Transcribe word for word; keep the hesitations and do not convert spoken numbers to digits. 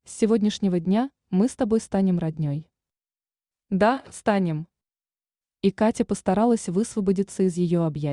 С сегодняшнего дня мы с тобой станем родней. Да, станем. И Катя постаралась высвободиться из ее объятий.